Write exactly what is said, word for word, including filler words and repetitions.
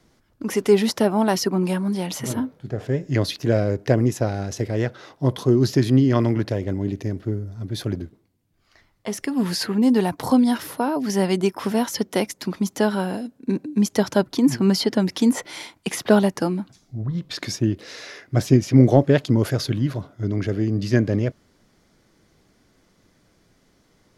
Donc c'était juste avant la Seconde Guerre mondiale, c'est voilà, ça ? Tout à fait. Et ensuite, il a terminé sa, sa carrière entre aux États-Unis et en Angleterre également. Il était un peu, un peu sur les deux. Est-ce que vous vous souvenez de la première fois où vous avez découvert ce texte, donc Mister Euh, Mister Tompkins ou Monsieur Tompkins explore l'atome ? Oui, puisque c'est, bah c'est, c'est mon grand-père qui m'a offert ce livre. Euh, donc j'avais une dizaine d'années.